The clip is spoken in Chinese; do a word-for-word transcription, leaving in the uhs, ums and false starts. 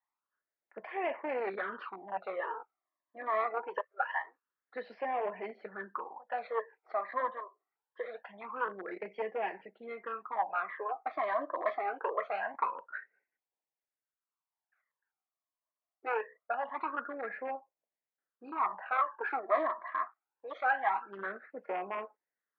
不太会养宠物这样，因为我比较懒，就是虽然我很喜欢狗，但是小时候就就是肯定会有某一个阶段，就天天跟跟我妈说，我想养狗，我想养狗，我想养狗。对，然后他就会跟我说，你养它不是我养它，你想养你能负责吗？